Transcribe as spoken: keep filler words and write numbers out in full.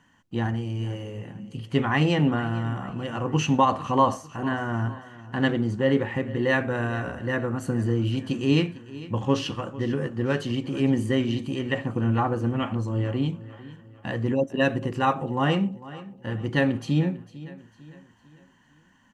يعني اجتماعيا ما ما يقربوش من بعض خلاص. انا انا بالنسبه لي بحب لعبه لعبه مثلا زي جي تي ايه. بخش غ- دلو- دلوقتي جي تي ايه مش زي جي تي ايه اللي احنا كنا بنلعبها زمان واحنا صغيرين. آه، دلوقتي لا، بتتلعب اونلاين. آه، بتعمل تيم.